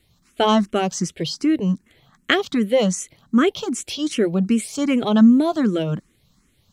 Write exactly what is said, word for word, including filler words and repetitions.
five boxes per student. After this, my kid's teacher would be sitting on a mother load.